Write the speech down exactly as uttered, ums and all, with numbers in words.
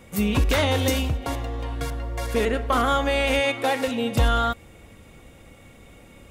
जी कह लई फिर पावे कढ ली जान।